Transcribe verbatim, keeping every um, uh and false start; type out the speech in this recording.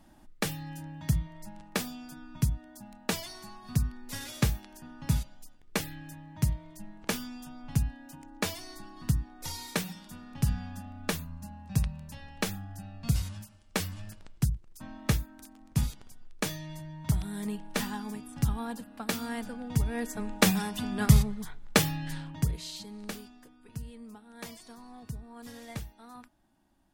Funny how it's hard to find the words sometimes, you know. Wishing we could read minds, don't wanna let off.